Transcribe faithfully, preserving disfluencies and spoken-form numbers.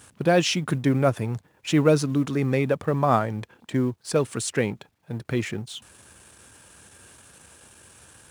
but as she could do nothing, she resolutely made up her mind to self-restraint and patience.